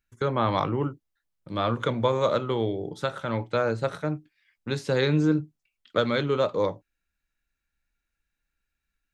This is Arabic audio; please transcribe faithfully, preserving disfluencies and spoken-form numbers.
كده مع معلول. معلول كان بره، قال له سخن وبتاع، سخن ولسه هينزل، قام قايل له لا اقعد.